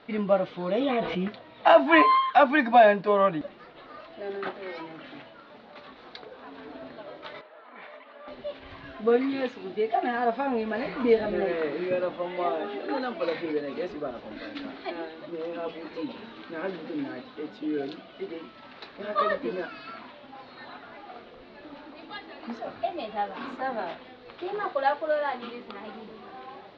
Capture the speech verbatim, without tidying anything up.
Irin barfore ya ci. Afrik Afrik bayan toro ne. Bonye su be kana arafa ngi mane be ramne. Eh, arafa ma. Nan pala ke ne ke si ba arafa. Ne ha buti. Na ha buti na e ciyo. Ide. Ina ka dinya. Eh, ça va. Ça va. Kima kula kula la ni sina hiji.